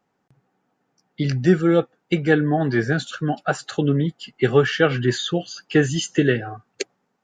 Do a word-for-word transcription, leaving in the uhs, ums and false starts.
Il développe également des instruments astronomiques et recherche des sources quasi-stellaires.